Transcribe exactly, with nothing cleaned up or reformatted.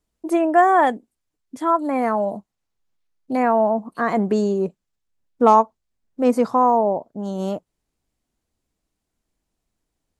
จริงก็ชอบแนวแนว อาร์ แอนด์ บี ล็อกมิวสิคอลงี้